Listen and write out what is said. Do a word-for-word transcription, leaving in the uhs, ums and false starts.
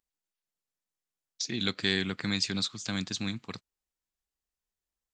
Sí, lo que, lo que mencionas justamente es muy importante.